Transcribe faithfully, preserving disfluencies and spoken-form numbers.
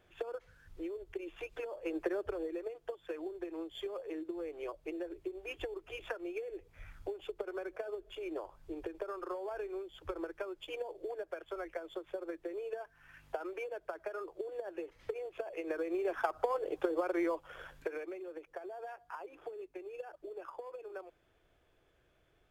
y un triciclo, entre otros elementos, según denunció el dueño. En, la, en dicha Urquiza, Miguel, un supermercado chino. Intentaron robar en un supermercado chino, una persona alcanzó a ser detenida. También atacaron una despensa en la avenida Japón, esto es barrio Remedios de Escalada. Ahí fue detenida una joven, una